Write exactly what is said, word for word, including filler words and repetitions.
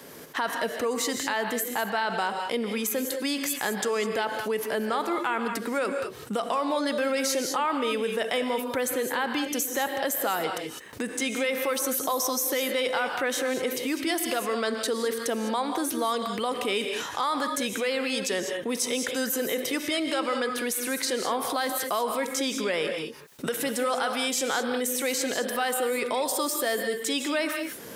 have approached Addis Ababa in recent weeks and joined up with another armed group, the Oromo Liberation Army, with the aim of pressing Abiy to step aside. The Tigray forces also say they are pressuring Ethiopia's government to lift a months-long blockade on the Tigray region, which includes an Ethiopian government restriction on flights over Tigray. The Federal Aviation Administration advisory also says the Tigray